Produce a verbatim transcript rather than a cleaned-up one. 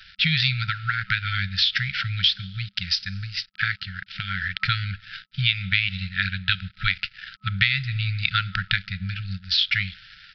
Choosing with a rapid eye the street from which the weakest and least accurate fire had come, he invaded it at a double quick, abandoning the unprotected middle of the street.